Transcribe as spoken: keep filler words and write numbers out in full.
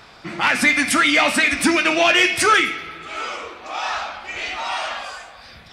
I say the three, y'all say the two and the one in three.